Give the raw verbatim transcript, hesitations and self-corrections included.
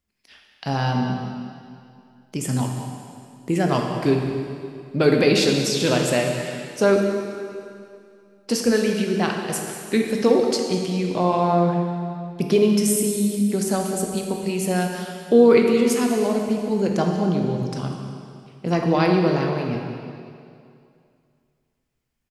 Um, these are not these are not good motivations, should I say. So just going to leave you with that as food for thought. If you are beginning to see yourself as a people pleaser, or if you just have a lot of people that dump on you all the time, you're like, why are you allowing it?